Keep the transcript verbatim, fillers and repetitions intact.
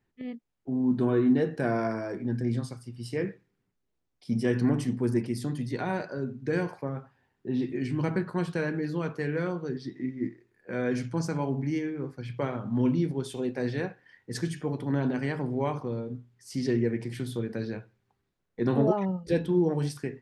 Mm. où dans la lunette, tu as une intelligence artificielle qui directement, tu lui poses des questions, tu dis, ah, euh, d'ailleurs, enfin, j'ai- je me rappelle quand j'étais à la maison à telle heure, j'ai- euh, je pense avoir oublié, enfin, je sais pas, mon livre sur l'étagère. Est-ce que tu peux retourner en arrière, voir euh, si j'ai- il y avait quelque chose sur l'étagère? Et donc, en gros, j'ai Waouh. déjà tout enregistré.